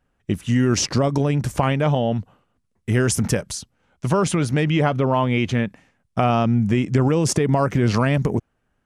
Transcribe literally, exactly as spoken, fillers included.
If you're struggling to find a home, here are some tips. The first one is maybe you have the wrong agent. Um, the, the real estate market is rampant with